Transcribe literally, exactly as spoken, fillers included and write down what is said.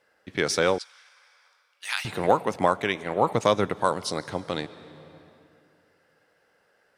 V P of sales. Yeah, you can work with marketing, you can work with other departments in the company.